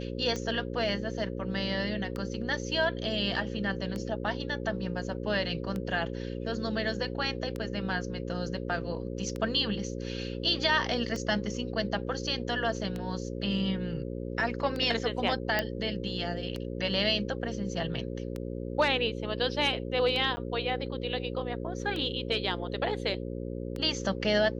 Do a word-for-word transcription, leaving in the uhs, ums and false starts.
y esto lo puedes hacer por medio de una consignación. Eh, al final de nuestra página también vas a poder encontrar los números de cuenta y pues demás métodos de pago disponibles, y ya el restante cincuenta por ciento lo hacemos eh, al comienzo presencial, como tal del día de, del evento presencialmente. Buenísimo, entonces te voy a voy a discutirlo aquí con mi esposa y, y te llamo, ¿te parece? Listo, quedo atenta.